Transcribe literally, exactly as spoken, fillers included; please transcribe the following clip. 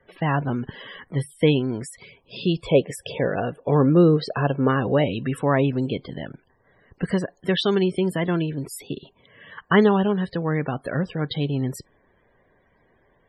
fathom the things he takes care of or moves out of my way before I even get to them. Because there's so many things I don't even see. I know I don't have to worry about the earth rotating and